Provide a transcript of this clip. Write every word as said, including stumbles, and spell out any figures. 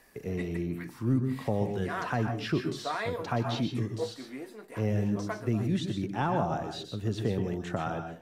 a group called the Taichuts, or Tai Chi, and they used to be allies of his family and tribe,